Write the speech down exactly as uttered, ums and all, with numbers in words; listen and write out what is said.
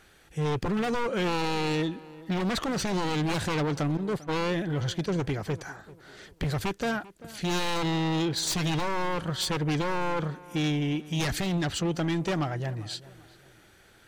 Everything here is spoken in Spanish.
Eh, por un lado, eh, lo más conocido del viaje de la vuelta al mundo fue los escritos de Pigafetta. Pigafetta, fiel seguidor, servidor y, y afín absolutamente a Magallanes.